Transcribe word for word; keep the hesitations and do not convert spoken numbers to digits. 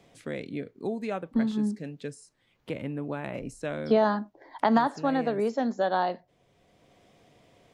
for it. You, all the other pressures mm-hmm. can just get in the way. So yeah, and that's one of the reasons that I've